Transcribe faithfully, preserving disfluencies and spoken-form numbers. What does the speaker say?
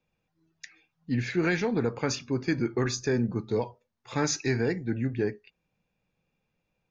Il fut régent de la principauté de Holstein-Gottorp, prince-évêque de Lübeck.